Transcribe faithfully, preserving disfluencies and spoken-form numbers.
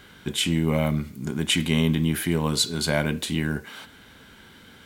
that you um, that you gained and you feel is, is added to your